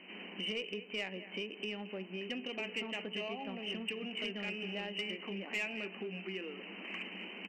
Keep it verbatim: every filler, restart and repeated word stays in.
J'ai été arrêté et envoyé au centre de détention situé dans le village de Villa.